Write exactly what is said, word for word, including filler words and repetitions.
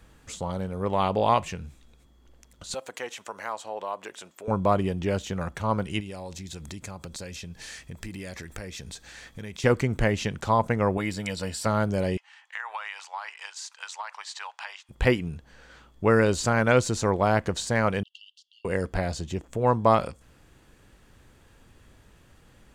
Saline ain't a reliable option. Suffocation from household objects and foreign body ingestion are common etiologies of decompensation in pediatric patients. In a choking patient, coughing or wheezing is a sign that a airway is, li- is, is likely still patent, whereas cyanosis or lack of sound indicates no air passage. If foreign body